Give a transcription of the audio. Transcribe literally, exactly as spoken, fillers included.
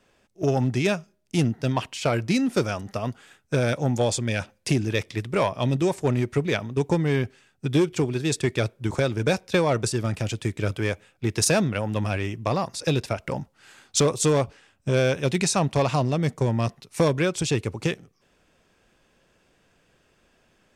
Och om det inte matchar din förväntan eh, om vad som är tillräckligt bra, ja men då får ni ju problem. Då kommer ju du troligtvis tycka att du själv är bättre och arbetsgivaren kanske tycker att du är lite sämre om de här är i balans, eller tvärtom. Så, så eh, jag tycker samtal handlar mycket om att förbereda sig och kika på okej,